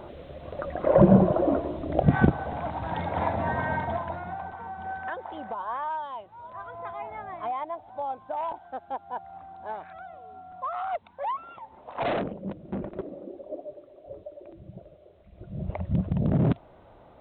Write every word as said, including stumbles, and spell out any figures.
Ang tibay! Ako sakay naman. Ayan ang sponsor. Ah.